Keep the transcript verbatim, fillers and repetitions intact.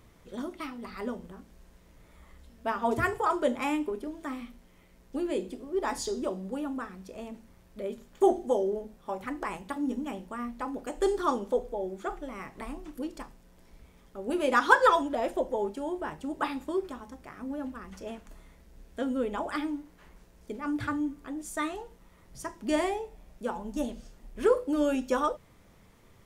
lớn lao lạ lùng đó. Và hội thánh phúc âm bình an của chúng ta, quý vị Chúa đã sử dụng quý ông bà anh chị em để phục vụ hội thánh bạn trong những ngày qua, trong một cái tinh thần phục vụ rất là đáng quý trọng. Và quý vị đã hết lòng để phục vụ Chúa, và Chúa ban phước cho tất cả quý ông bà anh chị em. Từ người nấu ăn, chỉnh âm thanh, ánh sáng, sắp ghế, dọn dẹp, rước người chở